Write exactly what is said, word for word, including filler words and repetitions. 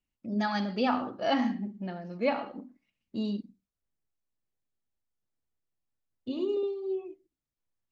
Não é no biólogo. Não é no biólogo. E, e